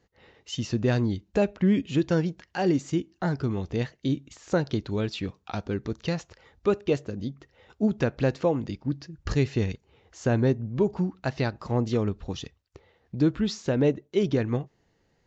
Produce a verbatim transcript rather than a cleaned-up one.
Si ce dernier t'a plu, je t'invite à laisser un commentaire et cinq étoiles sur Apple Podcast, Podcast Addict ou ta plateforme d'écoute préférée. Ça m'aide beaucoup à faire grandir le projet. De plus, ça m'aide également